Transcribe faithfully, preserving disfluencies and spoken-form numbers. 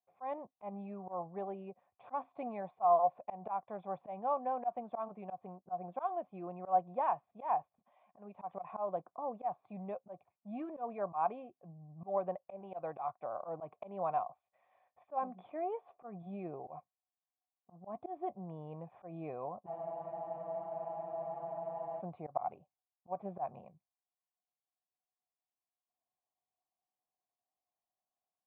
different and you were really trusting yourself and doctors were saying, oh, no, nothing's wrong with you, nothing, nothing's wrong with you. And you were like, yes, yes. And we talked about how like, oh, yes, you know, like you know your body more than any other doctor or like anyone else. So I'm mm-hmm. curious for you, what does it mean for you to listen to your body? What does that mean?